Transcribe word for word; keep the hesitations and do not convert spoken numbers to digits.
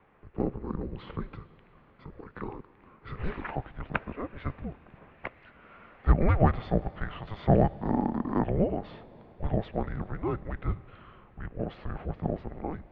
Bob and I almost fainted. I said, oh my God. He said, hey, how can you live with that? He said, well, the only way to sell the piece was to sell it uh, at a loss. We lost money every night. We did. We lost three or four thousand a night.